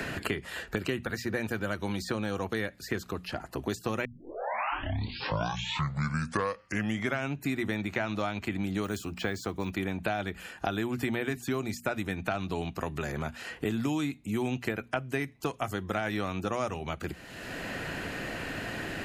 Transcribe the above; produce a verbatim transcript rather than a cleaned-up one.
Perché? Perché il Presidente della Commissione europea si è scocciato. Questo re... Possibilità e migranti, rivendicando anche il migliore successo continentale alle ultime elezioni, sta diventando un problema. E lui, Juncker, ha detto: a febbraio andrò a Roma per...